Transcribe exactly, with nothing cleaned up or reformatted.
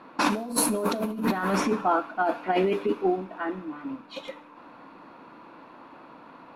Most notably, Gramercy Park are privately owned and managed.